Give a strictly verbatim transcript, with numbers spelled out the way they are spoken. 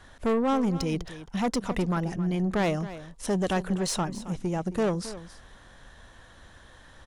For a while indeed I had to copy my Latin in Braille, so that I could recite with the other girls.